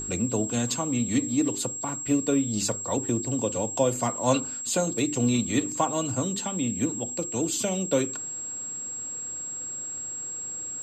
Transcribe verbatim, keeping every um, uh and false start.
領導嘅參議院以六十八票對二十九票通過咗該法案。相比眾議院，法案響參議院獲得到相對